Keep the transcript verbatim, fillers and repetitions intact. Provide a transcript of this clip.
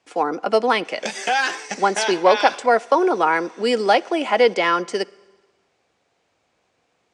form of a blanket. Once we woke up to our phone alarm, we likely headed down to the